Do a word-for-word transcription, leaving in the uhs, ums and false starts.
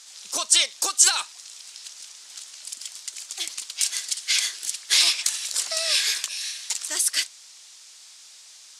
こっちこっちだ。助かった。